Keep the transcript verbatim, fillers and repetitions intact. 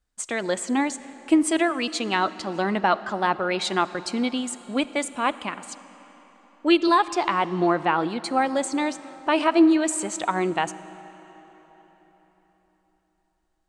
Listeners, consider reaching out to learn about collaboration opportunities with this podcast. We'd love to add more value to our listeners by having you assist our investors.